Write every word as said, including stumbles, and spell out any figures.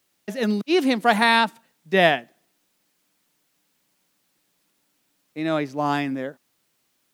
and leave him for half dead. You know, he's lying there.